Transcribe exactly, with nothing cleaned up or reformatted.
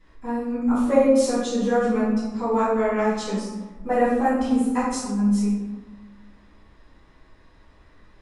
Um, a fate such a judgment, however righteous, might offend his excellency.